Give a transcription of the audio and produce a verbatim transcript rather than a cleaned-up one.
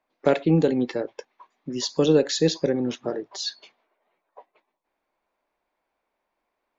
Pàrquing delimitat, disposa d'accés per a minusvàlids.